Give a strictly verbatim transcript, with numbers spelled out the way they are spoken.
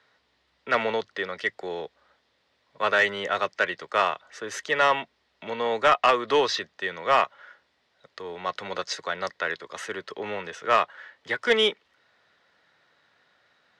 なものっていうのは結構話題に上がったりとか、そういう好きなものが合う同士っていうのがあと、まあ、友達とかになったりとかすると思うんですが、逆に